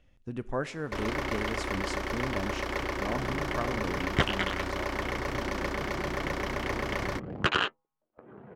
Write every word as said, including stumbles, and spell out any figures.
The departure of David Davis from the Supreme Bench in all human probability